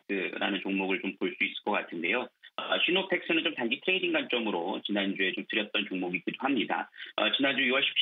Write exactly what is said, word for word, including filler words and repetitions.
라는 종목을 좀 볼 수 있을 것 같은데요. 어, 시노팩스는 좀 단기 트레이딩 관점으로 지난주에 좀 드렸던 종목이기도 합니다. 어, 지난주 유월 십칠